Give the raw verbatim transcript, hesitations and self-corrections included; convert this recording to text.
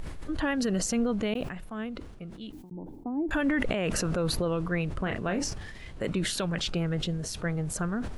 Sometimes in a single day, I find and eat almost five hundred eggs of those little green plant lice that do so much damage in the spring and summer.